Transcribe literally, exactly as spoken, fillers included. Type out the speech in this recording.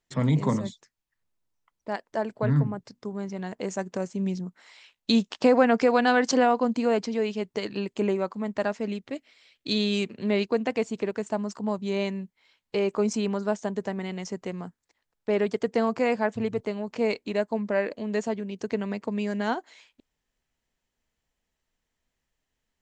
son iconos. Exacto. Ta- tal cual Mm, como tú, tú mencionas, exacto, así mismo. Y qué bueno, qué bueno haber charlado contigo. De hecho, yo dije te- le- que le iba a comentar a Felipe y me di cuenta que sí, creo que estamos como bien, eh, coincidimos bastante también en ese tema. Pero ya te tengo que dejar, Felipe, tengo que ir a comprar un desayunito que no me he comido nada.